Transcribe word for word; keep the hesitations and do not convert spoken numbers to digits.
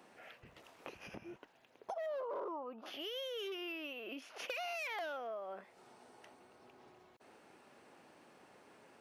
Oh, jeez, chill.